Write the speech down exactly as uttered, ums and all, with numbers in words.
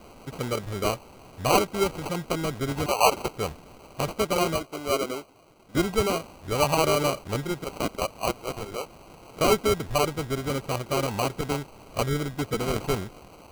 ఈ సందర్భంగా భారతీయ సుసంపన్న గిరిజన ఆర్కెస్ట్రా హస్తకళా నైపుణ్యాలను గిరిజన వ్యవహారాల మంత్రిత్వ శాఖ ఆధ్వర్యంలో సౌత్ భారత గిరిజన సహకార మార్కెటింగ్ అభివృద్ధి ఫెడరేషన్